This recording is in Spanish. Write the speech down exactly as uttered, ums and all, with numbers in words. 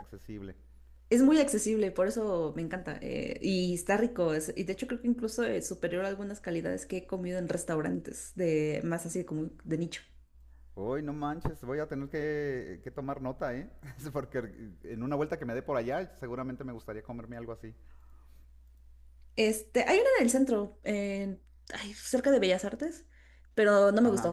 accesible. Es muy accesible, por eso me encanta. Eh, y está rico. es- y de hecho creo que incluso es superior a algunas calidades que he comido en restaurantes de más así como de nicho. Uy, no manches, voy a tener que, que tomar nota, ¿eh? Porque en una vuelta que me dé por allá, seguramente me gustaría comerme algo así. Este, hay una en el centro, en- ay, cerca de Bellas Artes, pero no me Ajá. gustó.